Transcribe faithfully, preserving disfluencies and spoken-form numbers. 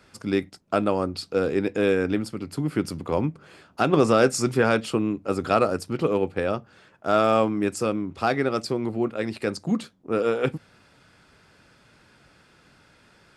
ausgelegt, andauernd äh, äh, Lebensmittel zugeführt zu bekommen. Andererseits sind wir halt schon, also gerade als Mitteleuropäer, ähm, jetzt ein paar Generationen gewohnt, eigentlich ganz gut äh,